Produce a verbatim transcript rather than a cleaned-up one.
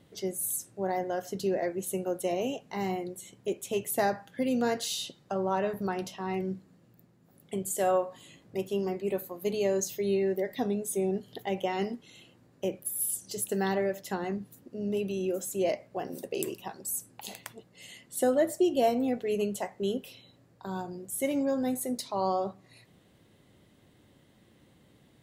which is what I love to do every single day, and it takes up pretty much a lot of my time. And so making my beautiful videos for you, they're coming soon again. It's just a matter of time. Maybe you'll see it when the baby comes. So let's begin your breathing technique. Um, sitting real nice and tall.